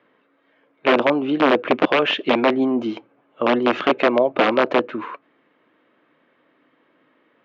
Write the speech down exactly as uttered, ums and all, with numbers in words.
La grande ville la plus proche est Malindi, reliée fréquemment par matatu.